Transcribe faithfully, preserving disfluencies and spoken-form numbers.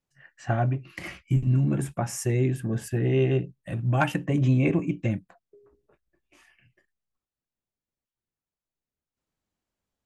sabe? Inúmeros passeios, você é, basta ter dinheiro e tempo.